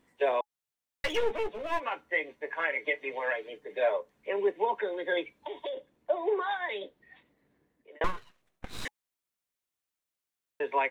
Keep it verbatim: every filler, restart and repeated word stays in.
So I use those warm-up things to kind of get me where I need to go. And with Walker, it was like, oh, oh my! You know? It's like